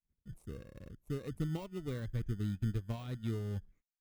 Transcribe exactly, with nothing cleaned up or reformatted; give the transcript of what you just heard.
It's a, it's a, it's a model where effectively you can divide your